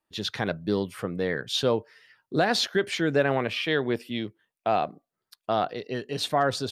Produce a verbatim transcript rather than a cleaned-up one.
just kind of build from there. So last scripture that I want to share with you, um, uh, as far as this